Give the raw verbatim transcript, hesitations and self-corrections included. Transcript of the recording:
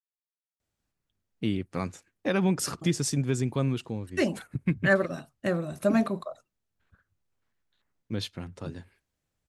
E pronto. Era bom que se repetisse assim de vez em quando, mas com aviso. Sim, é verdade, é verdade, também concordo. Mas pronto, olha.